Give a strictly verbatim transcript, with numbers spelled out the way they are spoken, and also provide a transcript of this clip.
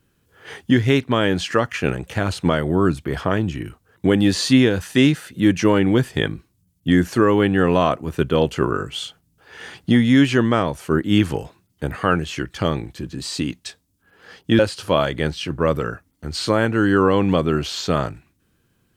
You hate my instruction and cast my words behind you. When you see a thief, you join with him. You throw in your lot with adulterers. You use your mouth for evil and harness your tongue to deceit. You testify against your brother and slander your own mother's son.